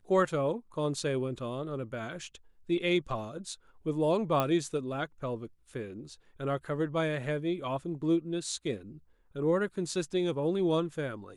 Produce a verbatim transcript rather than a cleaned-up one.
Quarto, Conseil went on, unabashed, the apods, with long bodies that lack pelvic fins and are covered by a heavy, often glutinous skin, an order consisting of only one family.